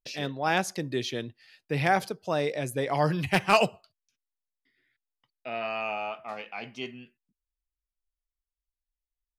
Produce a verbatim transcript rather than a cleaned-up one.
And last condition, they have to play as they are now. Uh, all right. I didn't.